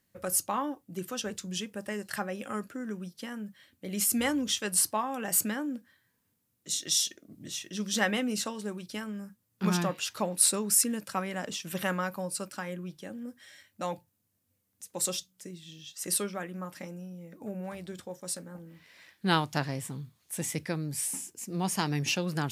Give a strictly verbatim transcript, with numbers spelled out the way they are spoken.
Pas de sport, des fois, je vais être obligée peut-être de travailler un peu le week-end. Mais les semaines où je fais du sport, la semaine, je, je, j'ouvre jamais mes choses le week-end. Moi, ouais. je, je compte ça aussi, là, de travailler là, je suis vraiment contre ça, de travailler le week-end. Là. Donc, c'est pour ça que je, je, c'est sûr que je vais aller m'entraîner au moins deux, trois fois semaine. Non, t'as raison. T'sais, c'est comme... Moi, c'est la même chose dans le